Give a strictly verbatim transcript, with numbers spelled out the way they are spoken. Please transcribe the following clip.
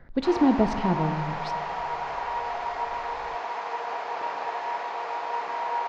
Which is my best cavalry horse?